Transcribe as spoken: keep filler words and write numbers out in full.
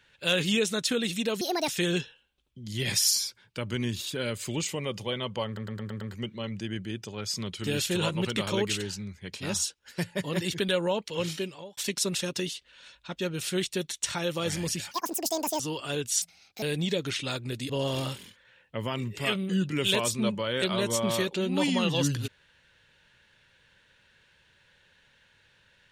Äh, hier ist natürlich wieder wie immer der Phil. Yes, da bin ich äh, frisch von der Trainerbank mit meinem D B B-Dress natürlich. Der Phil hat noch mitgecoacht. Gewesen. Ja, klar. Yes. Und ich bin der Rob und bin auch fix und fertig. Hab ja befürchtet, teilweise muss ich so als äh, Niedergeschlagene, die aber da waren ein paar üble Phasen letzten, dabei. Im aber letzten Viertel nochmal rausgerissen.